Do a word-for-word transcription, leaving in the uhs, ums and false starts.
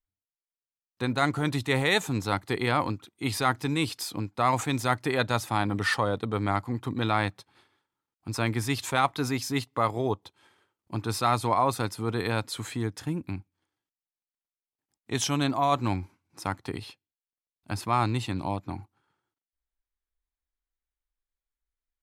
»Denn dann könnte ich dir helfen«, sagte er, und ich sagte nichts, und daraufhin sagte er, »Das war eine bescheuerte Bemerkung, tut mir leid.« Und sein Gesicht färbte sich sichtbar rot, und es sah so aus, als würde er zu viel trinken. »Ist schon in Ordnung«, sagte ich. Es war nicht in Ordnung.